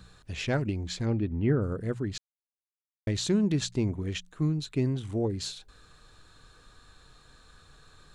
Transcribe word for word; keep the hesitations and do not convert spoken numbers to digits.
The shouting sounded nearer every step. I soon distinguished Coonskin's voice.